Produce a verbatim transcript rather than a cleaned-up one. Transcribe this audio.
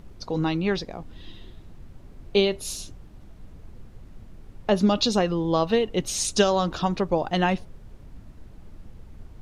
school nine years ago. It's, as much as I love it, it's still uncomfortable. And I